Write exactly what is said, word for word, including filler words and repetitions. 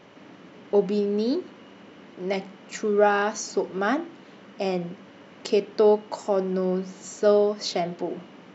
Obimin Natura Stoma and Ketoconazole Shampoo